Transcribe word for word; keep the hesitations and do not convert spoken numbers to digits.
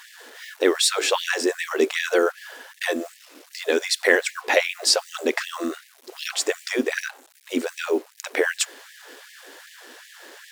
they were socializing, they were together, and you know, these parents were paying someone to come watch them do that, even though the parents